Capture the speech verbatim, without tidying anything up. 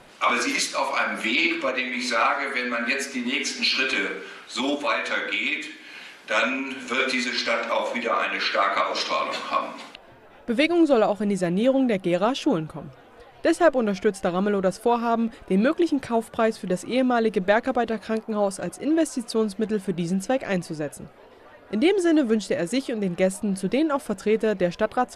Aber sie ist auf einem Weg, bei dem ich sage, wenn man jetzt die nächsten Schritte so weitergeht, dann wird diese Stadt auch wieder eine starke Ausstrahlung haben. Bewegung soll auch in die Sanierung der Geraer Schulen kommen. Deshalb unterstützt Ramelow das Vorhaben, den möglichen Kaufpreis für das ehemalige Bergarbeiterkrankenhaus als Investitionsmittel für diesen Zweck einzusetzen. In dem Sinne wünschte er sich und den Gästen, zu denen auch Vertreter der Stadtrats